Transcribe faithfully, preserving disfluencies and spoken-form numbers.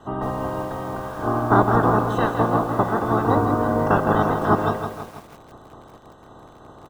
আবার হচ্ছে এখনো খবর হয়নি, তারপর আমি থামলাম।